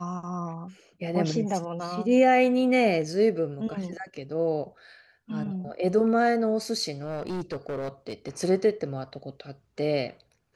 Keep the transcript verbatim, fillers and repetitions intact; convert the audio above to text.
ああ、いや、美味しいんでもね、だろう知な。り合いにね、ずいぶんうん、昔だけど、あの、うん。江戸前のお寿司のいいところって言って連れてってもらったことあって、